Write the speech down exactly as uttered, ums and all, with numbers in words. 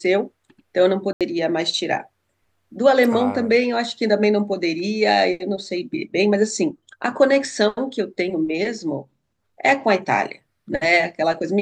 então eu não poderia mais tirar. Do alemão ah. também, eu acho que também não poderia, eu não sei bem, mas assim, a conexão que eu tenho mesmo é com a Itália, né? Aquela coisa,